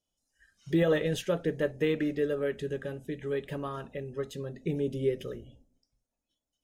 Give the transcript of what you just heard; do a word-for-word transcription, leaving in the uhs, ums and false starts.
Bailey instructed that they be delivered to the Confederate command in Richmond immediately.